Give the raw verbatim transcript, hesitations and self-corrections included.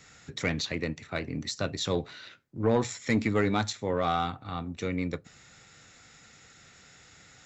the trends identified in the study. So, Rolf, thank you very much for uh, um, joining the